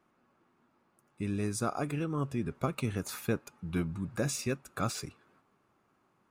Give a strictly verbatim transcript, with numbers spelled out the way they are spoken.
Il les a agrémentées de pâquerettes faites de bouts d'assiettes cassées.